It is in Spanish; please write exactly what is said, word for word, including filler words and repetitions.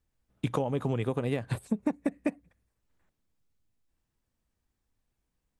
¿Y cómo me comunico con ella?